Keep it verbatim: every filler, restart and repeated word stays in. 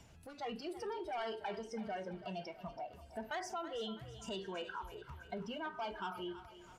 which I do still enjoy, I just enjoy them in a different way. The first one being takeaway coffee. I do not buy coffee